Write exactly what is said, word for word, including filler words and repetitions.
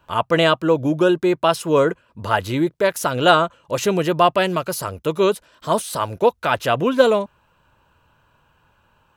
आपणें आपलो Google pay password भाजी विकप्याक सांगलां अशें म्हज्या बापायन म्हाका सांगतकच हांव सामको काचाबूल जालों.